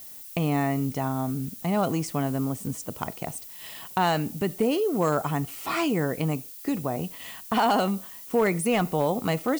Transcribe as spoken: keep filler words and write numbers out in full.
And um, I know at least one of them listens to the podcast. Um, but they were on fire in a good way. Um, for example, my first